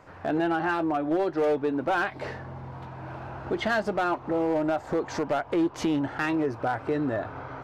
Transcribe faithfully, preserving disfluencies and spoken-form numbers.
And then I have my wardrobe in the back, which has about oh, enough hooks for about eighteen hangers back in there.